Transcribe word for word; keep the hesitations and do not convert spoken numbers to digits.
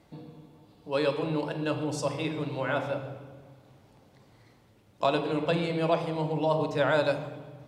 ويظن أنه صحيح معافى. قال ابن القيم رحمه الله تعالى: